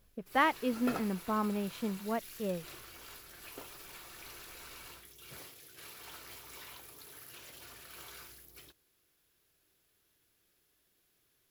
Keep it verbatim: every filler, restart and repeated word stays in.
If that isn't an abomination, what is?